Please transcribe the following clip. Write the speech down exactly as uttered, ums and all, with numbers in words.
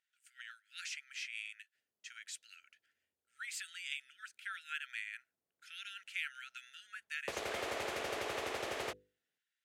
for your washing machine to explode. Recently, a North Carolina man caught on camera the moment that his